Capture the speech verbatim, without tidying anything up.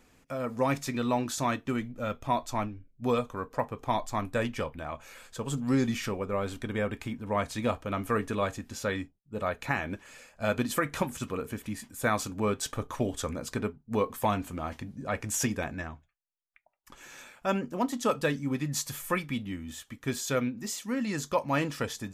uh, writing alongside doing uh, part-time work or a proper part-time day job now. So I wasn't really sure whether I was going to be able to keep the writing up, and I'm very delighted to say that I can. Uh, but it's very comfortable at fifty thousand words per quarter, and that's going to work fine for me. I can I can see that now. Um, I wanted to update you with Insta Freebie news because um, this really has got my interest in